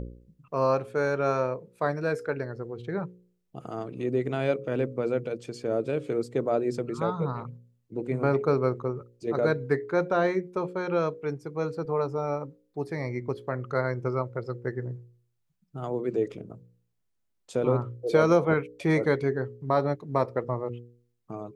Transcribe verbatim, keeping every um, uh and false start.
और फिर फाइनलाइज कर लेंगे सब कुछ, ठीक है। हाँ ये देखना यार, पहले बजट अच्छे से आ जाए, फिर उसके बाद ये सब हाँ डिसाइड करते हाँ, हैं। बुकिंग वुकिंग बिल्कुल बिल्कुल। जगह। अगर दिक्कत आई तो फिर प्रिंसिपल से थोड़ा सा पूछेंगे कि कुछ फंड का इंतजाम कर सकते हैं कि नहीं। हाँ वो भी देख लेना। चलो हाँ तो अब। चलो फिर, ठीक है ठीक है, बाद में बात करता हूँ फिर। हाँ।